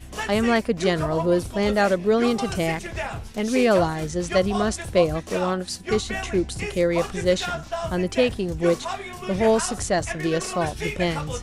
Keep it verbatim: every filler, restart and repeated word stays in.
I am like a general who has planned out a brilliant attack and realizes that he must fail for want of sufficient troops to carry a position, on the taking of which the whole success of the assault depends.